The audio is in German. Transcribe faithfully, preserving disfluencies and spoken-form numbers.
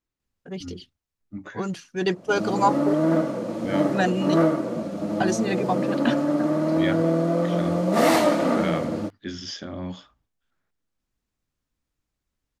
Richtig. Okay. Und für die Bevölkerung auch gut, ja. Wenn nicht alles niedergebombt wird. Ja, klar. Ähm, ist es ja auch.